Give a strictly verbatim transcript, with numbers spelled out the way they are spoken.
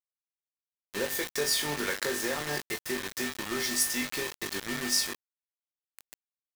L'affectation de la caserne était le dépôt logistique et de munitions.